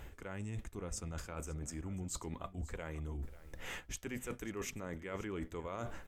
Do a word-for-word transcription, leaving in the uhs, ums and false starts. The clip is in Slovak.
krajine, ktorá sa nachádza medzi Rumunskom a Ukrajinou. štyridsaťtriročná Gavrilejtová